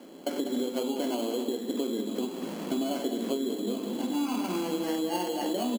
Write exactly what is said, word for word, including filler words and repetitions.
que si los hago ganadores de este proyecto, no me hagas el proyecto. Ah, ya, ya, ya,